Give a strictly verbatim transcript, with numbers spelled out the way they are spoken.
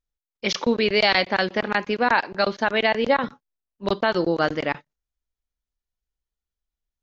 Eskubidea eta alternatiba gauza bera dira? Bota dugu galdera.